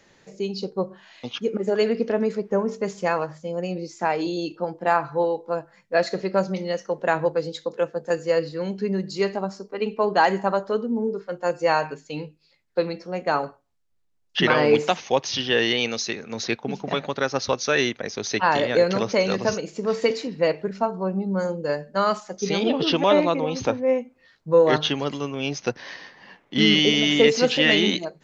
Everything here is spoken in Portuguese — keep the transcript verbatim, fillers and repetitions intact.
assim, tipo, Gente, e- mas eu lembro que pra mim foi tão especial, assim, eu lembro de sair, comprar roupa, eu acho que eu fui com as meninas comprar roupa, a gente comprou fantasia junto, e no dia eu tava super empolgada e tava todo mundo fantasiado, assim, foi muito legal, tiramos muita mas, foto esse dia aí, hein? Não sei, não sei como que eu vou encontrar essas fotos aí, mas eu sei que tem cara, eu não aquelas, tenho elas... também, se você tiver, por favor, me manda, nossa, queria Sim, eu muito te mando ver, lá no queria muito Insta. ver, Eu te boa, mando lá no Insta. e eu não sei E se esse você dia aí, lembra,